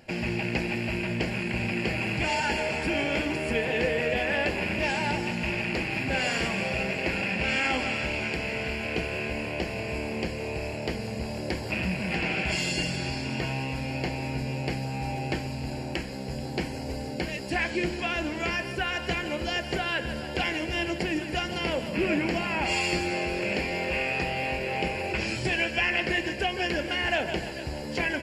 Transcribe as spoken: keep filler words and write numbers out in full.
You by the right side, down the left side, down your middle till you don't know who you are. To the vanity that don't really matter. Trying to